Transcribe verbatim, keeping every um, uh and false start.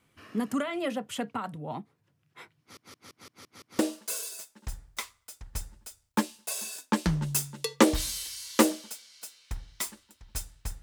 Naturalnie, że przepadło.